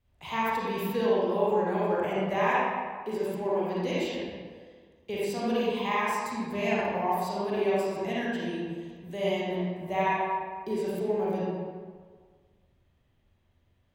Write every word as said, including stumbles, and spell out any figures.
have to be filled over and over, and that is a form of addiction. If somebody has to vamp off somebody else's energy, then that is a form of